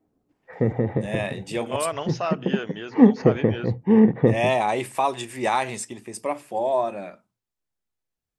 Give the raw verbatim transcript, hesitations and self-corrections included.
né, de alguns... Oh, não sabia mesmo, não sabia mesmo. É, aí fala de viagens que ele fez pra fora.